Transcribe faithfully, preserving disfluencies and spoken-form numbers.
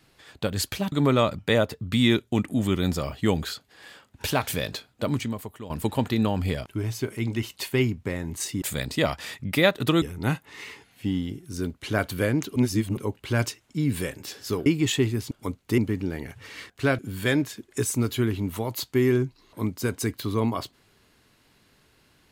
Das ist Plattgemüller, Bert Biel und Uwe Rinser. Jungs, Plattwend, da muss ich mal verkloren. Wo kommt die Norm her? Du hast ja eigentlich zwei Bands hier. Plattwend, ja. Gerd Drück. Ja, ne? Wir sind Plattwend und sie sind auch Platt-Event. So, die Geschichte ist und den bisschen länger. Plattwend ist natürlich ein Wortspiel und setzt sich zusammen aus